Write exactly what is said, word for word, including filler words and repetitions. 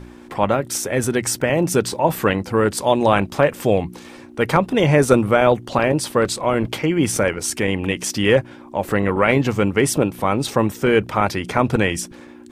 products as it expands its offering through its online platform. The company has unveiled plans for its own KiwiSaver scheme next year, offering a range of investment funds from third-party companies.